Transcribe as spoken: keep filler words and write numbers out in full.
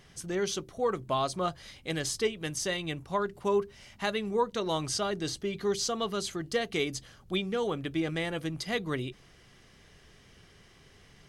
their support of Bosma in a statement saying in part, quote, having worked alongside the Speaker, some of us for decades, we know him to be a man of integrity.